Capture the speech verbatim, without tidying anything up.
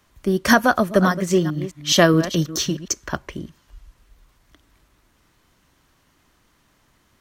The cover of the magazine showed a cute puppy.